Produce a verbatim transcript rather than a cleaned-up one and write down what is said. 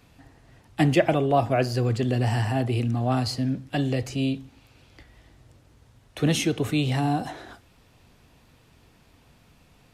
أن جعل الله عز وجل لها هذه المواسم التي تنشط فيها